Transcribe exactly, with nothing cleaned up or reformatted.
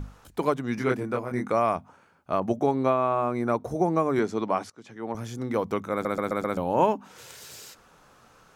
습도가 좀 유지가 된다고 하니까 아, 목 건강이나 코 건강을 위해서도 마스크 착용을 하시는 게 어떨까라는